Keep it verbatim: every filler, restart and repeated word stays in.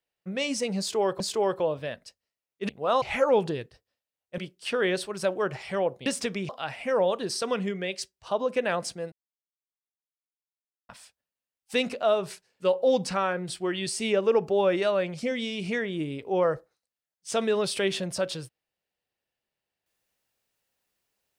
Amazing historical, historical event. It, well, heralded. And be curious, what does that word herald mean? Just to be a herald is someone who makes public announcements. Think of the old times where you see a little boy yelling, "Hear ye, hear ye," or some illustration such as